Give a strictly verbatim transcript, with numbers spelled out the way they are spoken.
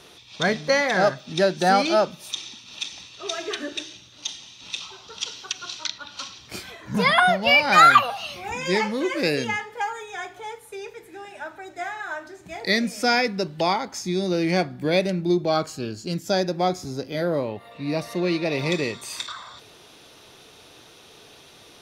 Right there. Up. You got down, See? up. Oh my God. Dude, Come you're on. Wait, Get I moving. I'm telling you, I can't see if it's going up or down. I'm just guessing. Inside the box, you know, you have red and blue boxes. Inside the box is an arrow. That's the way you gotta hit it.